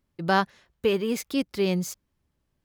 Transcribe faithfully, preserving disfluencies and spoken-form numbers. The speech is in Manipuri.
ꯄꯦꯔꯤꯁꯀꯤ ꯇ꯭ꯔꯦꯟ